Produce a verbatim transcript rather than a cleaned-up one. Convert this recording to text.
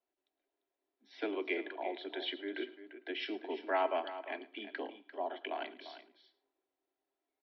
Silvergate also distributed the Schuco Brava and Pico product lines.